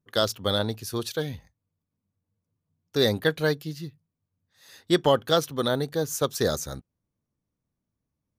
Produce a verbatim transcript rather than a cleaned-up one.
Podcast بنانے کی سوچ رہے ہیں تو اینکر ٹرائی کیجیے۔ یہ پوڈکاسٹ بنانے کا سب سے آسان